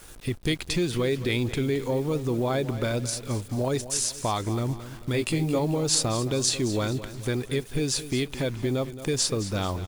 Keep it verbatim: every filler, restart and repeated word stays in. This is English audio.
He picked his way daintily over the wide beds of moist sphagnum, making no more sound as he went than if his feet had been of thistledown.